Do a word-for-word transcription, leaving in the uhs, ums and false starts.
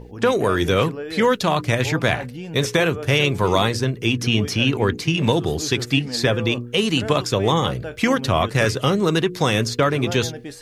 Don't worry, though. Pure Talk has your back. Instead of paying Verizon, A T and T, or T-Mobile sixty, seventy, eighty bucks a line, Pure Talk has unlimited plans starting at just